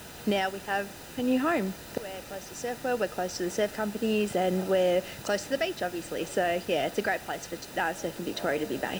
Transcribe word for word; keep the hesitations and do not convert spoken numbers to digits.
Now we have a new home. We're close to Surf World, we're close to the surf companies, and we're close to the beach, obviously. So yeah, it's a great place for uh, Surfing Victoria to be based.